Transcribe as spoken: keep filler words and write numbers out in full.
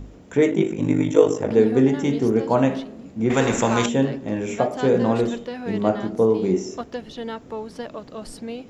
Creative individuals have the ability to reconnect given information and restructure knowledge in multiple ways. Otevřena pouze od osmi,